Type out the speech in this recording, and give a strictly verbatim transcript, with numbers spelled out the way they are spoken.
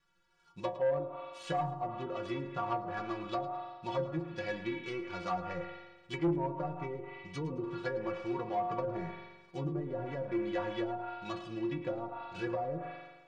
بقول شاہ عبد العزیز صاحب رحمہ اللہ محدث دہلوی ایک ہزار ہے، لیکن موطا کے جو نسخے مشہور معتبر ہیں ان میں یحییٰ بن یحییٰ مصمودی کا روایت